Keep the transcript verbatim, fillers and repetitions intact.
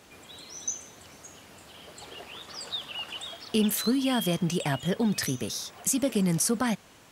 Im Frühjahr werden die Erpel umtriebig. Sie beginnen zu balzen.